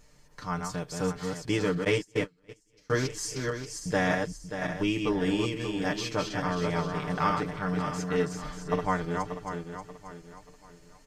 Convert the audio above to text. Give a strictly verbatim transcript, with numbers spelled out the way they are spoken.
concepts. So these are basic truths that we believe that structure our reality, and object permanence is a part of it.